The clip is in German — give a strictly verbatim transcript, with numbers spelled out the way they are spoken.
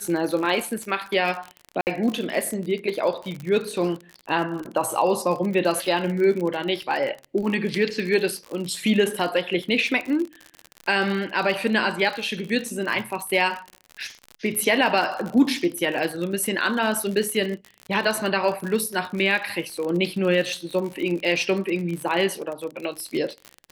Also meistens macht ja bei gutem Essen wirklich auch die Würzung ähm, das aus, warum wir das gerne mögen oder nicht, weil ohne Gewürze würde es uns vieles tatsächlich nicht schmecken. Ähm, aber ich finde, asiatische Gewürze sind einfach sehr speziell, aber gut speziell, also so ein bisschen anders, so ein bisschen, ja, dass man darauf Lust nach mehr kriegt so und nicht nur jetzt stumpf, äh, stumpf irgendwie Salz oder so benutzt wird.